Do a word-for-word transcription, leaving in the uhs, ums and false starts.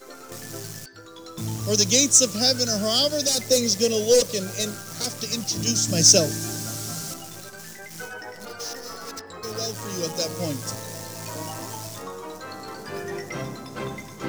or the gates of heaven, or however that thing's going to look, and, and have to introduce myself. Go well for you at that point.